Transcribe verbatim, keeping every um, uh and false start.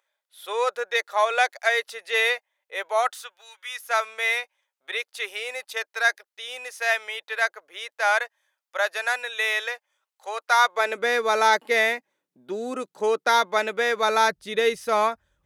शोध देखौलक अछि जे एबॉट्स बूबी सभमे वृक्षहीन क्षेत्रक तीन सय मीटरक भीतर प्रजनन लेल खोता बनबयवलाकेँ दूर खोता बनबयवला चिड़ैसँ